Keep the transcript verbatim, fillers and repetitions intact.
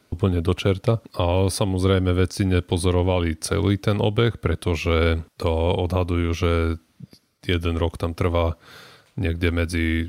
úplne do čerta. A samozrejme vedci nepozorovali celý ten obeh, pretože to odhadujú, že jeden rok tam trvá niekde medzi